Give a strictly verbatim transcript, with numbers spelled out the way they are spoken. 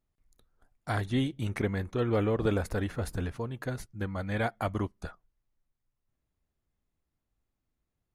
Allí incrementó el valor de las tarifas telefónicas de manera abrupta.